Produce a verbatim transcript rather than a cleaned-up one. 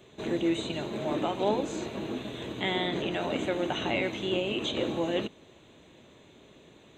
produce, you know, more bubbles. And, you know, if it were the higher pH, it would